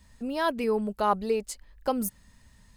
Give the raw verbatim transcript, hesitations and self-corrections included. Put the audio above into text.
ਗਰਮੀਆਂ ਦਿਓ ਮੁਕਾਬਲੇ 'ਚ ਕਮਜ਼ੋਰ